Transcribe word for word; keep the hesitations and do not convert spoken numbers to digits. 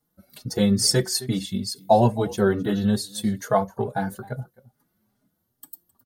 Contains six species, all of which are indigenous to tropical Africa.